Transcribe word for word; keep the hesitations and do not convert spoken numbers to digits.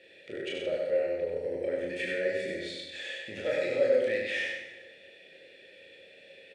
spiritual background, or, or even if you're atheist, you might, you might not be